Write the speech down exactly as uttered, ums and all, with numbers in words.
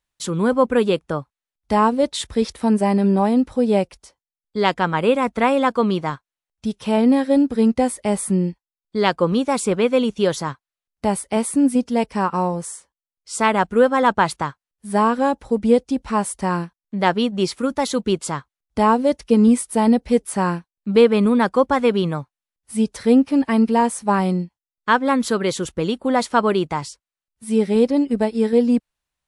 Su nuevo proyecto. David spricht von seinem neuen Projekt. La camarera trae la comida. Die Kellnerin bringt das Essen. La comida se ve deliciosa. Das Essen sieht lecker aus. Sara prueba la pasta. Sarah probiert die Pasta. David disfruta su pizza. David genießt seine Pizza. Beben una copa de vino. Sie trinken ein Glas Wein. Hablan sobre sus películas favoritas. Sie reden über ihre Lieblings-